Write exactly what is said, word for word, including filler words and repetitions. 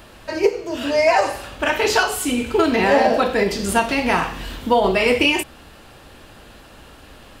Para fechar o ciclo, né? É. É importante desapegar. Bom, daí tem